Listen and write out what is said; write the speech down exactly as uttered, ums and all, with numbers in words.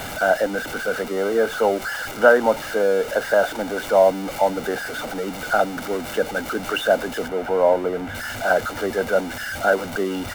uh, in the specific area. So very much uh, assessment is done on the basis of need, and we're getting a good percentage of overall lanes uh, completed, and I would be